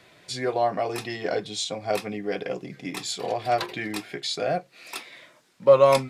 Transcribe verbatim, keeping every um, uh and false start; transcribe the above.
This is the alarm L E D. I just don't have any red L E Ds, so I'll have to fix that. But um,